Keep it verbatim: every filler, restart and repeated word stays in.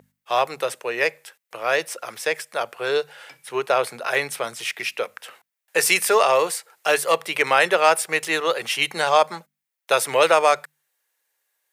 haben das Projekt bereits am sechsten April zweitausendeinundzwanzig gestoppt. Es sieht so aus, als ob die Gemeinderatsmitglieder entschieden haben, dass Moldawag